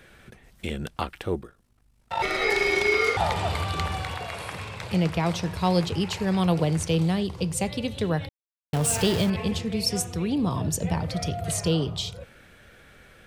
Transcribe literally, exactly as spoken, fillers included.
in October. In a Goucher College atrium on a Wednesday night, Executive Director Neil Staton introduces three moms about to take the stage.